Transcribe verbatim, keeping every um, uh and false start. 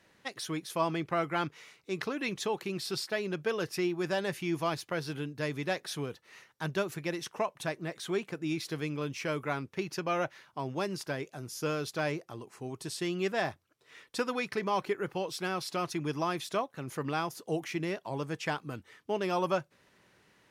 Next week's farming programme, including talking sustainability with N F U Vice President David Exwood. And don't forget it's Crop Tech next week at the East of England Showground Peterborough on Wednesday and Thursday. I look forward to seeing you there. To the weekly market reports now, starting with livestock, and from Louth auctioneer Oliver Chapman. Morning, Oliver.